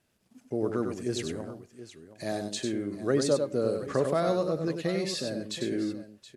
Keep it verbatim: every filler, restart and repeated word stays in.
border with Israel, and to raise up the profile of the case and to